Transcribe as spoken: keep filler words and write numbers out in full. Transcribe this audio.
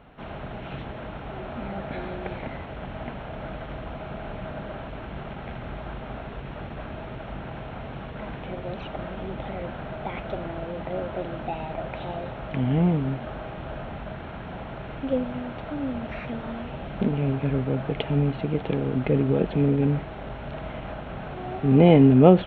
Back in the living bed, okay? Mm. Give me a tummy massage. Yeah, you gotta rub the tummies to get the little goody butts moving. And then the most